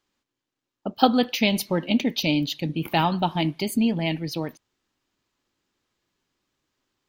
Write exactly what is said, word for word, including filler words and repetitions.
A public transport interchange can be found behind Disneyland Resort.